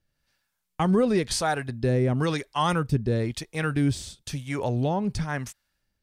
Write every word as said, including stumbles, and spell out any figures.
I'm really excited today. I'm really honored today to introduce to you a longtime